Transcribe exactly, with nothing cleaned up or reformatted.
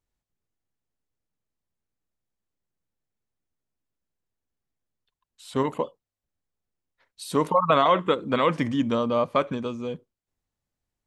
سوفا سوفا ده انا قلت ده انا قلت جديد، ده ده فاتني ده ازاي؟